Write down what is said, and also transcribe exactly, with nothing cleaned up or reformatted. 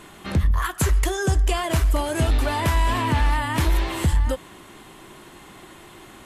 I took a look at a photograph.